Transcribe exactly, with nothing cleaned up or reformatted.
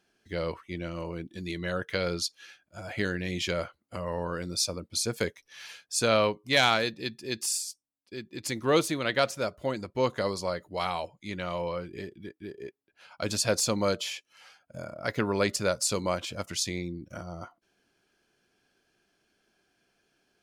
ago, you know, in, in the Americas, uh, here in Asia, or in the Southern Pacific. So yeah, it, it it's it, it's engrossing. When I got to that point in the book, I was like, wow, you know, it, it, it, I just had so much. Uh, I could relate to that so much after seeing. Uh,